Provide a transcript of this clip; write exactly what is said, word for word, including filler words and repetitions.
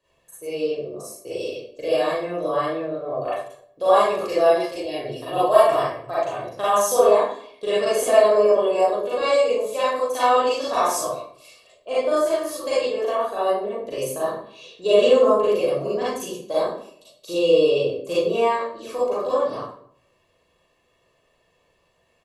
Hace, no sé, tres años, dos años, no me acuerdo. Dos años, porque dos años tenía mi hija. No, cuatro años, cuatro años. Estaba sola, pero después de separarme de realidad por promedio, que confiaba, estaba listo, estaba sola. Entonces resulta que yo trabajaba en una empresa y había un hombre que era muy machista, que tenía hijos por todos lados.